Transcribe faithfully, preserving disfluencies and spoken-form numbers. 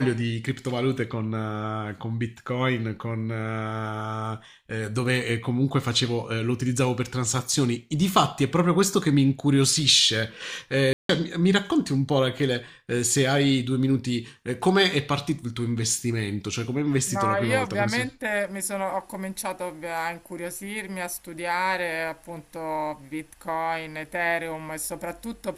di criptovalute con, uh, con Bitcoin, con, uh, eh, dove eh, comunque facevo, eh, lo utilizzavo per transazioni. Difatti è proprio questo che mi incuriosisce. Eh, mi, mi racconti un po', Rachele, eh, se hai due minuti, eh, come è partito il tuo investimento? Cioè, come hai investito No, la prima io volta? Come si- ovviamente mi sono, ho cominciato ovvia- a incuriosirmi, a studiare appunto Bitcoin, Ethereum e soprattutto